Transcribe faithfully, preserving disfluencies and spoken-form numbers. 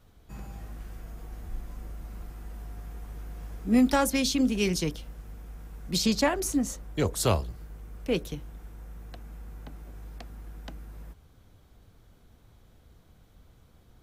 Mümtaz Bey şimdi gelecek. Bir şey içer misiniz? Yok, sağ olun. Peki.